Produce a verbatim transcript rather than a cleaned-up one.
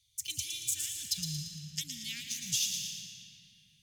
It contains xylitol, a natural sugar.